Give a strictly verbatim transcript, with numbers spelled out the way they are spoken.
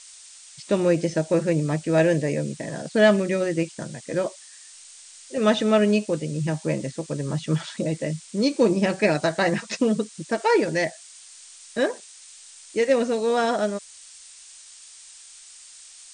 人もいてさ、こういう風に薪割るんだよ、みたいな。それは無料でできたんだけど。で、マシュマロにこでにひゃくえんで、そこでマシュマロ焼いたり。にこにひゃくえんは高いなと思って。高いよね。んいや、でもそこは、あの、